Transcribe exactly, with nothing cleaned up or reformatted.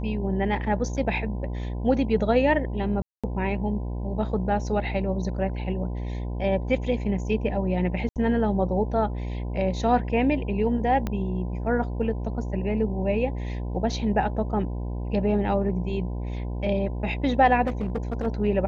صحابي، وإن أنا أنا بُصّي باحب مودي بيتغيّر لمّا باخرج معاهم وباخد بقى صور حلوة وذكريات حلوة، آآ بتفرق في نفسيتي أوي، يعني باحس إن أنا لو مضغوطة آآ شهر كامل، اليوم ده بي بيفرّغ كل الطاقة السلبية اللي جوايا، وباشحن بقى طاقة إيجابية من أول وجديد. آآ ما باحبش بقى القعدة في البيت فترة طويلة،